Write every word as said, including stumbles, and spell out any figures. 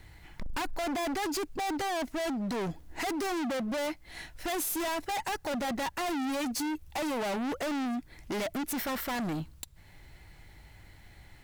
Akɔdadɔdzikpɔdɔwɔƒe do hedo ŋugbe be ƒe sia ƒe akɔdada ayi edzi eye wòawu enu le ŋutifafa me.